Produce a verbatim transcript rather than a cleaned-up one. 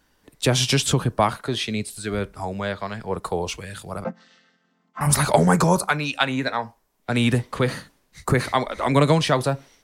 Jess just took it back because she needs to do a homework on it or a coursework or whatever. I was like, oh my God, I need I need it now. I need it. Quick. Quick. I'm, I'm going to go and shout her.